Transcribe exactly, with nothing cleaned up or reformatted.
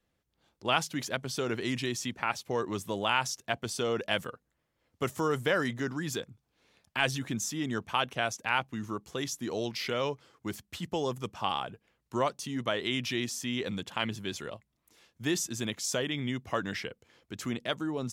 Last week's episode of A J C Passport was the last episode ever, but for a very good reason. As you can see in your podcast app, we've replaced the old show with People of the Pod, brought to you by A J C and the Times of Israel. This is an exciting new partnership between everyone's